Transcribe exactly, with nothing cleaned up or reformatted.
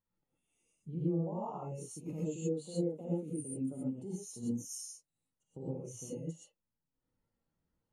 You are wise because you observe everything from a distance, the voice said.